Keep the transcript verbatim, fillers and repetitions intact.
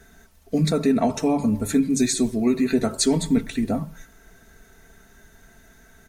Unter den Autoren befinden sich sowohl die Redaktionsmitglieder